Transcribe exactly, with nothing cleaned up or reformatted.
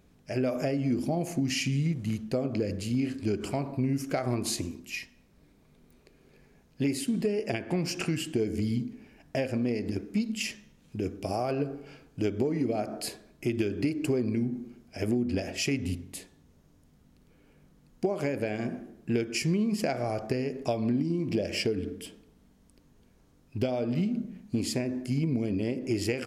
Elle a haï renfouchi dit temps de la dire de trente-neuf quarante-cinq. Les soudés un construst de vie armés de pitch, de pâle, de boyvat et de détoinou à vous de la chédite. Pour revin, le chemin s'arrêtait en ligne de la chelte. Dans lit, il sentit moinet et